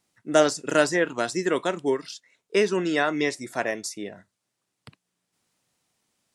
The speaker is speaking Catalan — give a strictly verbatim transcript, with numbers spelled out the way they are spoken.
De les reserves d'hidrocarburs és on hi ha més diferència.